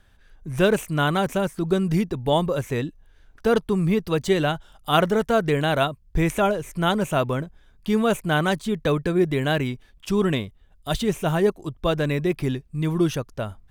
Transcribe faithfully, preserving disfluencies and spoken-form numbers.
जर स्नानाचा सुगंधित बॉम्ब असेल, तर तुम्ही त्वचेला आर्द्रता देणारा फेसाळ स्नानसाबण किंवा स्नानाची टवटवी देणारी चूर्णे अशी सहायक उत्पादनेदेखील निवडू शकता.